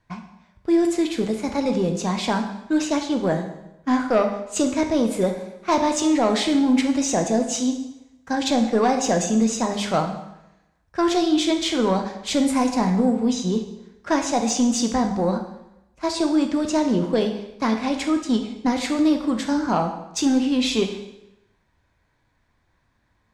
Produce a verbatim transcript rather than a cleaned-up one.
不由自主地在他的脸颊上落下一吻，而后掀开被子，害怕惊扰睡梦中的小娇妻。高湛格外小心地下了床。高湛一身赤裸，身材展露无遗，胯下的腥气斑驳，他却未多加理会，打开抽屉，拿出内裤穿好，进了浴室。